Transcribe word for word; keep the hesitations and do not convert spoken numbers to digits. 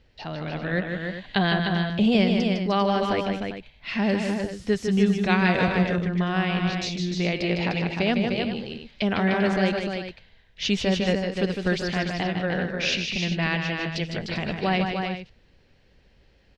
tell her whatever. Um, and Lala's like, like has this new guy opened her mind to the idea of having a family. And Ariana's like, she said that for the first time ever, she can imagine a different kind of life.